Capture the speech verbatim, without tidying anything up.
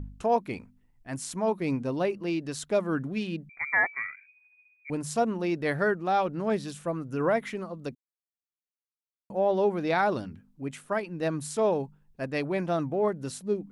talking, and smoking the lately discovered weed, when suddenly they heard loud noises from the direction of the all over the island, which frightened them so that they went on board the sloop